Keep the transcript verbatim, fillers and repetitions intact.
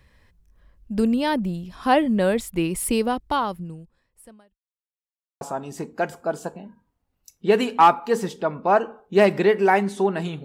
दुनिया दी हर नर्स दे सेवा भाव नू समर्पित आसानी से कट कर सकें। यदि आपके सिस्टम पर यह ग्रिड लाइन शो नहीं